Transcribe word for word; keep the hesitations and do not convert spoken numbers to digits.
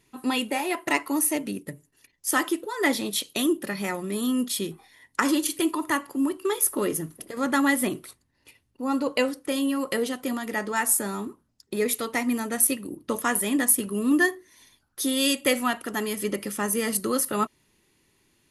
uma ideia pré-concebida. Só que quando a gente entra realmente, a gente tem contato com muito mais coisa. Eu vou dar um exemplo. Quando eu tenho, eu já tenho uma graduação e eu estou terminando a segunda, estou fazendo a segunda, que teve uma época da minha vida que eu fazia as duas, foi uma